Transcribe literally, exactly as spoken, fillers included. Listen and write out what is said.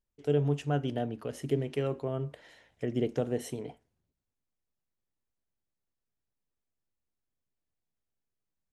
director es mucho más dinámico, así que me quedo con el director de cine.